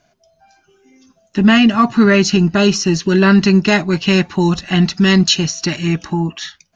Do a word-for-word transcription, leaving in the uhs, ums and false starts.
The main operating bases were London Gatwick Airport and Manchester Airport.